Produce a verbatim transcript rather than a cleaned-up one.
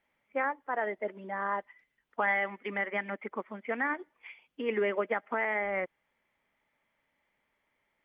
para determinar pues un primer diagnóstico funcional y luego ya pues